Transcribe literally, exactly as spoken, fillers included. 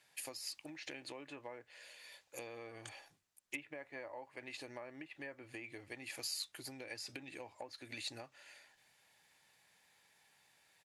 was umstellen sollte, weil äh, ich merke ja auch, wenn ich dann mal mich mehr bewege, wenn ich was gesünder esse, bin ich auch ausgeglichener.